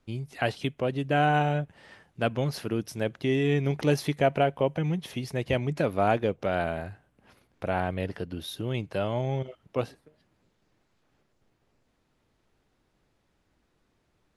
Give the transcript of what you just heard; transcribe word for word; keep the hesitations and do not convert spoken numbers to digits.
E acho que pode dar, dar bons frutos, né? Porque não classificar para a Copa é muito difícil, né? Que é muita vaga para para América do Sul, então posso-